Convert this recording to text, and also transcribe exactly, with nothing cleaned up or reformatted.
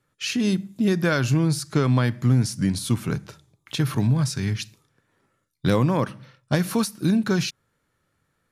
și e de ajuns că m-ai plâns din suflet. Ce frumoasă ești! Leonor, ai fost încă și